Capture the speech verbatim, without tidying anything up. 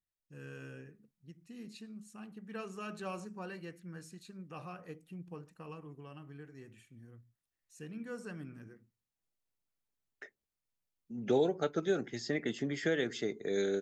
e, gittiği için sanki biraz daha cazip hale getirmesi için daha etkin politikalar uygulanabilir diye düşünüyorum. Senin gözlemin nedir? Doğru, katılıyorum kesinlikle. Çünkü şöyle bir şey,